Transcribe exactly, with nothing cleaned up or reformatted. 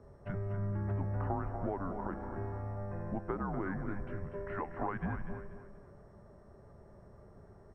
to the current water crisis, what better way than to jump right in?